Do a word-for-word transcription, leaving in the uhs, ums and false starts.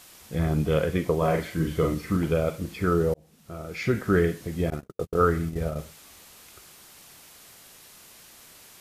And uh, I think the lag screws going through that material uh, should create, again, a very uh,